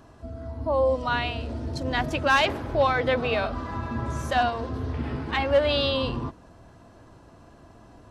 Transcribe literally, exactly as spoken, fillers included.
whole my gymnastic life for the Rio. So I really